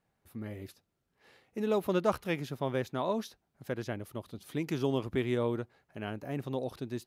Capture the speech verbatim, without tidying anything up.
voor mee heeft. In de loop van de dag trekken ze van west naar oost. En verder zijn er vanochtend flinke zonnige perioden. En aan het einde van de ochtend is